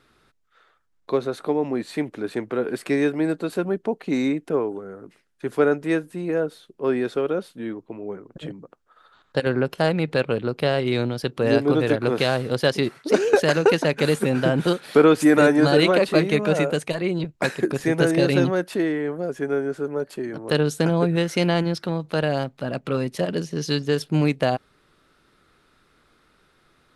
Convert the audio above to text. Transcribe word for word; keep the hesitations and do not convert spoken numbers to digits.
Cosas como muy simples, siempre, es que diez minutos es muy poquito, weón. Si fueran diez días o diez horas, yo digo como, bueno, chimba. Pero es lo que hay, mi perro, es lo que hay, y uno se puede Diez acoger a lo minuticos. que hay. O sea, si, sí, sea lo que sea que le estén dando, Pero cien usted, años es más marica, cualquier cosita chimba. es cariño, cualquier Cien cosita es años es cariño. más chimba, cien años es más chimba. Pero usted no vive cien años como para, para aprovechar, eso, eso ya es muy tarde.